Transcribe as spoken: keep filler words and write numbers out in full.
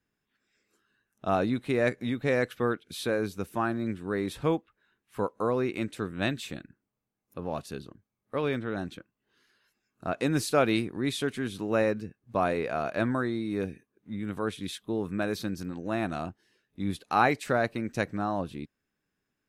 Uh, U K, U K expert says the findings raise hope for early intervention of autism. Early intervention. Uh, in the study, researchers led by uh, Emory University School of Medicine in Atlanta used eye tracking technology